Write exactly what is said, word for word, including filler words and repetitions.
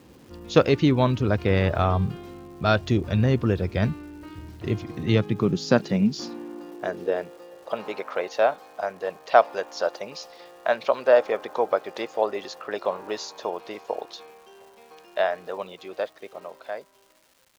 So if you want to like a um uh, to enable it again, if you have to go to settings and then configure creator and then tablet settings, and from there if you have to go back to default, you just click on restore default, and when you do that, click on OK.